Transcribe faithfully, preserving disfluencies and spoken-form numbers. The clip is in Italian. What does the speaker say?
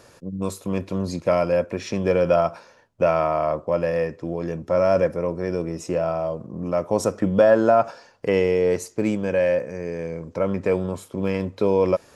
uno strumento musicale, a prescindere da, da quale tu voglia imparare, però credo che sia la cosa più bella è esprimere eh, tramite uno strumento